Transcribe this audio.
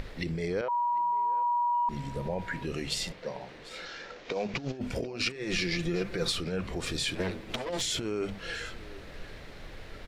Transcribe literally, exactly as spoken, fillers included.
les meilleurs, les meilleurs, évidemment, plus de réussite dans, dans tous vos projets, je, je dirais personnels, professionnels, dans ce